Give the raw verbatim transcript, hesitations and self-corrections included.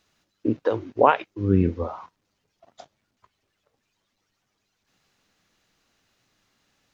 The White River.